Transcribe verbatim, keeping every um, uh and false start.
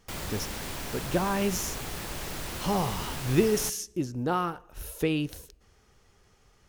this. But guys, oh, this is not faith